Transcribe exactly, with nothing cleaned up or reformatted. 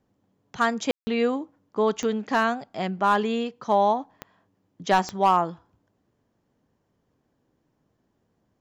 Pan Cheng Lui, Goh Choon Kang, and Balli Kaur Jaswal.